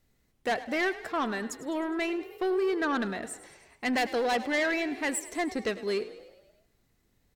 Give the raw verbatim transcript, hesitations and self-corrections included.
that their comments will remain fully anonymous, and that the librarian has tentatively